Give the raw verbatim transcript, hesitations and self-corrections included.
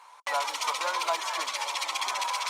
It's a very nice thing.